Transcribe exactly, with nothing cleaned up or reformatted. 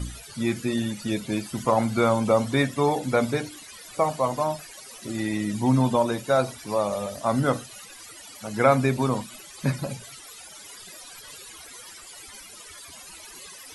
qui était, qui était sous forme d'un, d'un béton, d'un béton, pardon, et Bono dans les cases, tu vois, un mur. Un grande Bono.